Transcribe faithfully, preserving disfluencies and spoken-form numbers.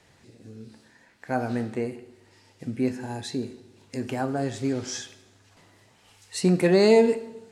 Claramente empieza así: el que habla es Dios. Sin querer,